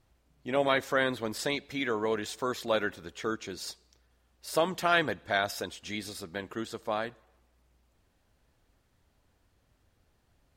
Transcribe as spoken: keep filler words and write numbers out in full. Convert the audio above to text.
You know, my friends, when Saint Peter wrote his first letter to the churches, some time had passed since Jesus had been crucified.